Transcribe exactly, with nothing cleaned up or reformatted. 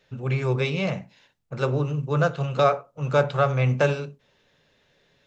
बुरी हो गई हैं। मतलब उन वो ना उनका उनका थोड़ा मेंटल